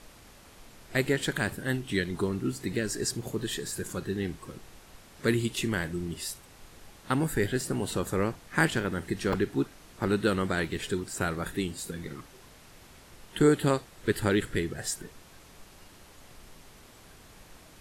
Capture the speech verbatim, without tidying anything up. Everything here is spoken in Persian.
اگرچه قطعاً جیانی گندوز دیگه از اسم خودش استفاده نمی‌کنه، ولی هیچی معلوم نیست. اما فهرست مسافرها هر چقدر که جالب بود، حالا دانا برگشته بود سر وقت اینستاگرام. تویوتا به تاریخ پیوسته.